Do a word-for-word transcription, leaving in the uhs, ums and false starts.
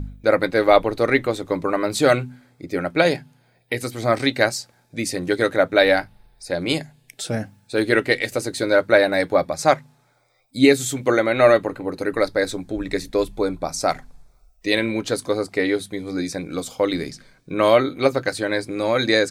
De repente va a Puerto Rico, se compra una mansión y tiene una playa. Estas personas ricas dicen, yo quiero que la playa sea mía. Sí. O sea, yo quiero que esta sección de la playa nadie pueda pasar. Y eso es un problema enorme porque en Puerto Rico las playas son públicas y todos pueden pasar. Tienen muchas cosas que ellos mismos le dicen los holidays. No las vacaciones, no el día de